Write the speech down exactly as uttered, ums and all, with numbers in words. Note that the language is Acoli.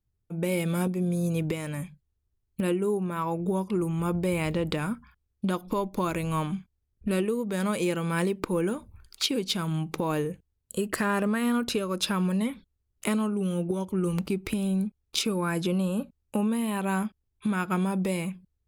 maber ma bene mini bene lalu omako gwok lum maber adada dok pe opoto ingom. Lalu bene oilo malo i polo ci ocamo pol. I kare ma en otyeko camone, en olungo gwok lum ki piny ci owaco ni omera maka maber.